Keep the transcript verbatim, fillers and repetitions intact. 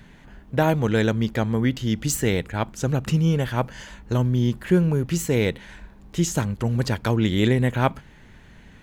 ได้หมดเลยเรามีกรรมวิธีพิเศษครับสำหรับที่นี่นะครับเรามีเครื่องมือพิเศษที่สั่งตรงมาจากเกาหลีเลยนะครับ